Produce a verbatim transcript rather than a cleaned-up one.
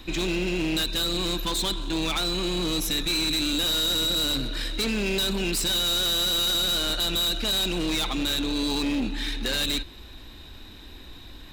جنة فصدوا عن سبيل الله إنهم ساء ما كانوا يعملون ذلك